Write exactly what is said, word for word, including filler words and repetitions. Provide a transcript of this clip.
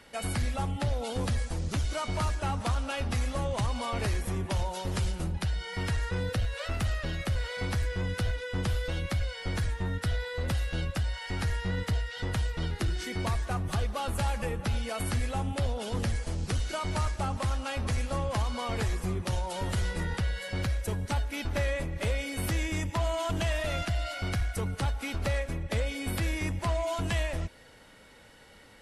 পাতা বানাই দিল আমার জীবন। তুলসী পাতা ভাই বাজারে দিয়াছিলাম মন, দুটা পাতা বানাই দিল আমার জীবন। চোখ থাকিতে এই জীবনে, চোখ থাকিতে এই জীবনে